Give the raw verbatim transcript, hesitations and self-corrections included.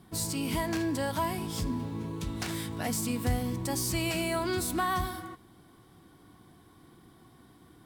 Die Hände reichen, weiß die Welt, dass sie uns mag.